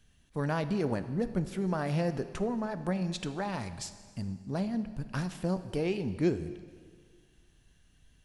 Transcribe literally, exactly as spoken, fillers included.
For an idea went ripping through my head that tore my brains to rags, and land, but I felt gay and good.